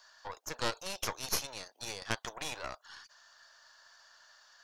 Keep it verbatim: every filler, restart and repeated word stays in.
这个一九一七年也它独立了。